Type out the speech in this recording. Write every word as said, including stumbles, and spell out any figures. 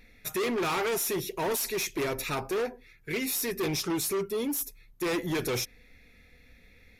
Nachdem Lara sich ausgesperrt hatte, rief sie den Schlüsseldienst, der ihr das